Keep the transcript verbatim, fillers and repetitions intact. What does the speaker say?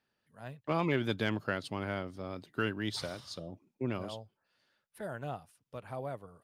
right? Well, maybe the Democrats want to have uh, the Great Reset, so who knows? Well, fair enough. But however,